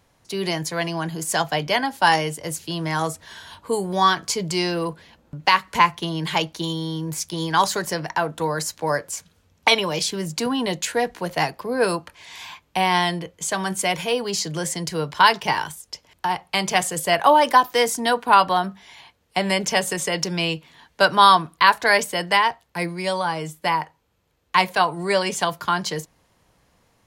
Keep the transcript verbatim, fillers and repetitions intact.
students or anyone who self-identifies as females who want to do backpacking, hiking, skiing, all sorts of outdoor sports. Anyway, she was doing a trip with that group and someone said, hey, we should listen to a podcast. Uh, and Tessa said, oh, I got this, no problem. And then Tessa said to me, but Mom, after I said that, I realized that I felt really self-conscious.